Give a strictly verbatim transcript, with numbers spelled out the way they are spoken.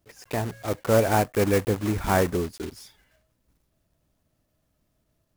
This can occur at relatively high doses.